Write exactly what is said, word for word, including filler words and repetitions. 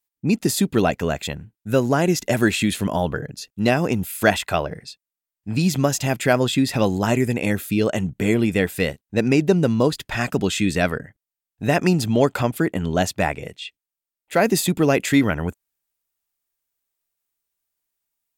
Meet the Superlight Collection, the lightest ever shoes from Allbirds, now in fresh colors. These must-have travel shoes have a lighter-than-air feel and barely-there fit that made them the most packable shoes ever. That means more comfort and less baggage. Try the Superlight Tree Runner with